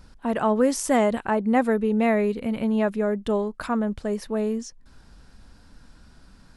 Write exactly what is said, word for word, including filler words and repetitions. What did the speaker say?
I'd always said I'd never be married in any of your dull, commonplace ways.